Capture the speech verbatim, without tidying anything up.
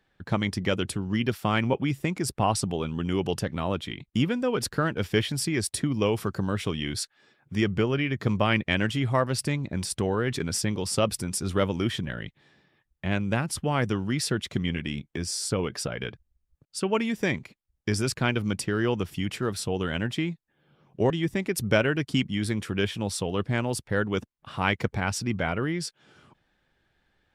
are coming together to redefine what we think is possible in renewable technology. Even though its current efficiency is too low for commercial use, the ability to combine energy harvesting and storage in a single substance is revolutionary. And that's why the research community is so excited. So what do you think? Is this kind of material the future of solar energy? Or do you think it's better to keep using traditional solar panels paired with high-capacity batteries?